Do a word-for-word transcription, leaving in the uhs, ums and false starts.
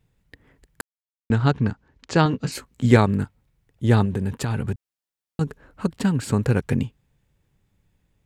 ꯅꯍꯥꯛꯅ ꯆꯥꯡ ꯑꯁꯨꯛ ꯌꯥꯝꯅ ꯌꯥꯝꯗꯅ ꯆꯥꯔꯕꯗꯤ ꯅꯍꯥꯛ ꯍꯛꯆꯥꯡ ꯁꯣꯟꯊꯔꯛꯀꯅꯤ꯫